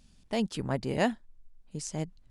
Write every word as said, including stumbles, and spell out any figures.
"Thank you, my dear," he said.